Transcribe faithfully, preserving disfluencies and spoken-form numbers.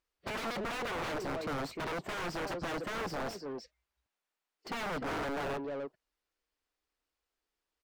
And brutalizing to us by thousands upon thousands. Terrible and yellow.